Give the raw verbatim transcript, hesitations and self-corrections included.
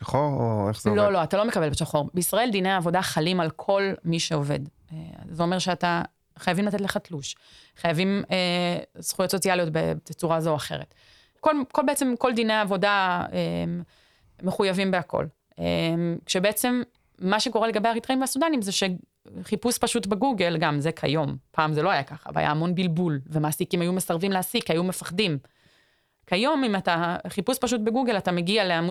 שחור או איך זה עובד? לא, לא, אתה לא מקבל בשחור. בישראל דיני העבודה חלים על כל מי שעובד. זה אומר שאתה חייבים לתת לך תלוש, חייבים אה, זכויות סוציאליות בצורה זו או אחרת. כל, כל בעצם, כל דיני העבודה אה, מחויבים בהכל. אה, כשבעצם מה שקורה לגבי האריתראים והסודנים זה שחיפוש פשוט בגוגל, גם זה כיום, פעם זה לא היה ככה, והיה המון בלבול, ומעסיקים היו מסרבים להעסיק, היו מפחדים. כיום, אם אתה חיפוש פשוט בגוגל, אתה מגיע